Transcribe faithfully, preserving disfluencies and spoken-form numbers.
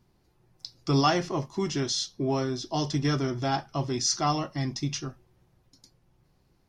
The life of Cujas was altogether that of a scholar and teacher.